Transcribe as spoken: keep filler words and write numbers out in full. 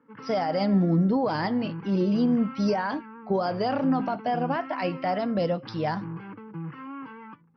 Zearen munduan ilintia, kuaderno paper bat aitaren berokia.